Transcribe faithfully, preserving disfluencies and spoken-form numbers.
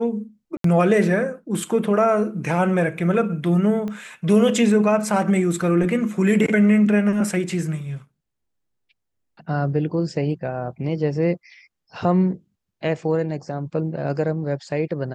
Knowledge है उसको थोड़ा ध्यान में रख के, मतलब दोनों दोनों चीजों का आप साथ में यूज करो, लेकिन फुली डिपेंडेंट रहना सही चीज नहीं है। हाँ बिल्कुल सही कहा आपने। जैसे हम ए फॉर एन एग्जाम्पल, अगर हम वेबसाइट बना